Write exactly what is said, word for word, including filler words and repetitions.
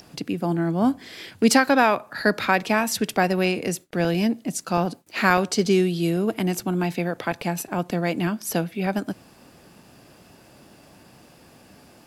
to be vulnerable. We talk about her podcast, which by the way is brilliant. It's called How to Do You, and it's one of my favorite podcasts out there right now. So if you haven't listened,